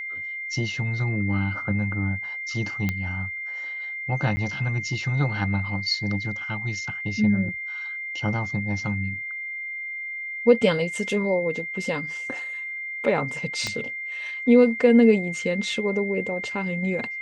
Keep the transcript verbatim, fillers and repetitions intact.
鸡胸肉啊和那个鸡腿呀、我感觉它那个鸡胸肉还蛮好吃的，就它会撒一些那个嗯，调料粉在上面。我点了一次之后，我就不想不想再吃了，因为跟那个以前吃过的味道差很远。